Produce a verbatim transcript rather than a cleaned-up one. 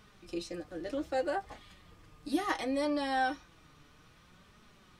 education a little further. Yeah, and then uh,